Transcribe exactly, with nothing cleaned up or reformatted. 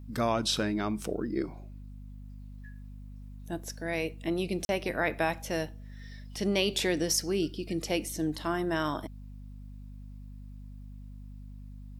God saying, I'm for you. That's great. And you can take it right back to, to nature this week. You can take some time out